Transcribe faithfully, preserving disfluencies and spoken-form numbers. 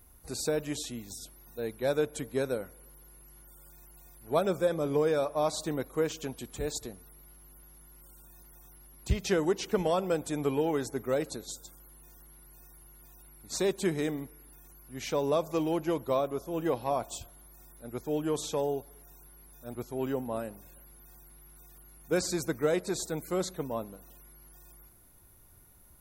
The Sadducees, they gathered together. One of them, a lawyer, asked him a question to test him. "Teacher, which commandment in the law is the greatest?" He said to him, "You shall love the Lord your God with all your heart, and with all your soul, and with all your mind. This is the greatest and first commandment.